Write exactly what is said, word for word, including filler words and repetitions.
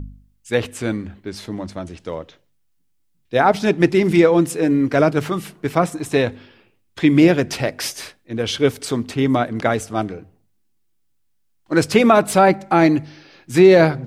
sechzehn bis fünfundzwanzig dort. Der Abschnitt, mit dem wir uns in Galater fünf befassen, ist der primäre Text in der Schrift zum Thema im Geist wandeln. Und das Thema zeigt ein sehr